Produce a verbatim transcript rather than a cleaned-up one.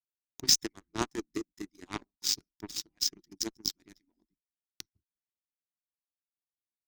Queste mandate, dette D A R Ps, possono essere utilizzate in svariati modi.